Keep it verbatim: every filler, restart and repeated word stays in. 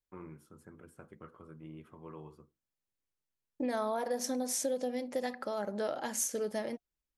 Mm, sono sempre stati qualcosa di favoloso. No, guarda, sono assolutamente d'accordo, assolutamente.